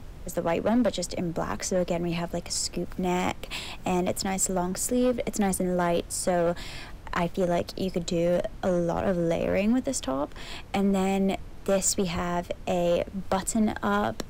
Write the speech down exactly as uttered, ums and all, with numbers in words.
is the white one, but just in black. So again, we have like a scoop neck, and it's nice long sleeved, it's nice and light, so I feel like you could do a lot of layering with this top. And then this, we have a button up